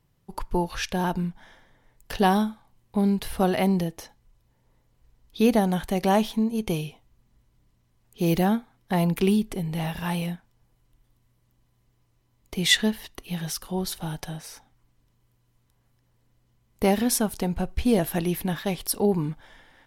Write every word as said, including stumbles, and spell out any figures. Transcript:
Buchstaben, klar und vollendet, jeder nach der gleichen Idee, jeder ein Glied in der Reihe. Die Schrift ihres Großvaters. Der Riss auf dem Papier verlief nach rechts oben,